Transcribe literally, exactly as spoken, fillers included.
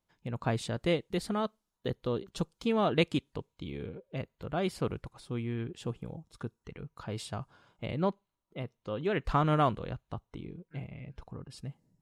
の会社で、で、その後、えっと、直近はレキットっていう、えっと、ライソルとかそういう商品を作ってる会社の、えっと、いわゆるターンアラウンドをやったっていう、えー、ところですね。